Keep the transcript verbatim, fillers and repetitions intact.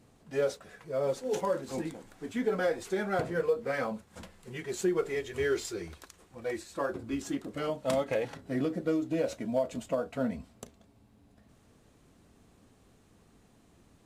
disc. Uh, it's a little hard to see, but you can imagine, stand right here and look down, and you can see what the engineers see when they start the D C propel. Oh, okay. They look at those discs and watch them start turning.